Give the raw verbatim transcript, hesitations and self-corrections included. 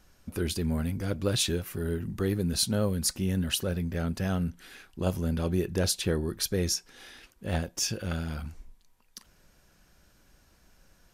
Thursday morning. God bless you for braving the snow and skiing or sledding downtown Loveland. I'll be at Desk Chair Workspace at uh,